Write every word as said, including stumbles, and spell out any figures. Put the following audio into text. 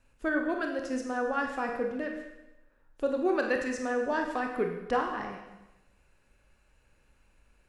For a woman that is my wife I could live. For the woman that is my wife I could die.